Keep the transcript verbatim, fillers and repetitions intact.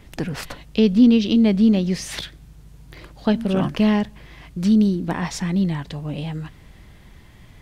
درست دینیش این دین یسر خوای پروردگار دینی با آسانی نردو با ئێمە